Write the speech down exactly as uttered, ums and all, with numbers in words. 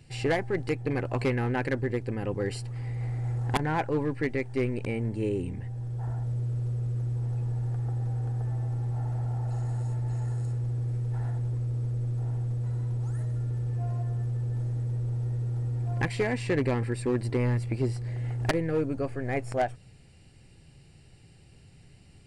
Should I predict the metal? Okay, no, I'm not gonna predict the metal burst. I'm not over predicting in game. Actually, I should have gone for Swords Dance because I didn't know we would go for Night Slash.